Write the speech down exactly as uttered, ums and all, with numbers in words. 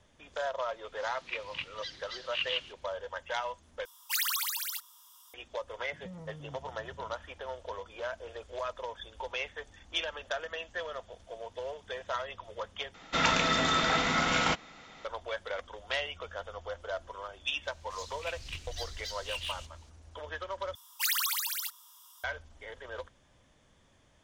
cita de radioterapia en el Hospital Luis Ratecio, Padre Machado, y cuatro meses. Mm. El tiempo promedio por una cita en oncología es de cuatro o cinco meses. Y lamentablemente, bueno, como todos ustedes saben, como cualquier... no puede esperar por un médico, el cáncer no puede esperar por unas divisas, por los dólares o porque no haya un fármaco. Como si esto no fuera... que es el primero